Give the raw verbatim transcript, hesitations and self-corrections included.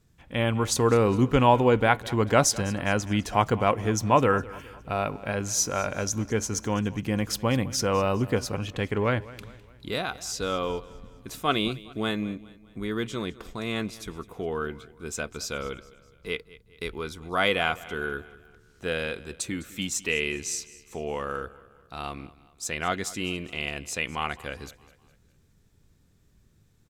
And we're sort of looping all the way back to Augustine as we talk about his mother, uh, as uh, as Lucas is going to begin explaining. So, uh, Lucas, why don't you take it away? Yeah, so it's funny, when we originally planned to record this episode, it it was right after the the two feast days for um, Saint Augustine and Saint Monica, his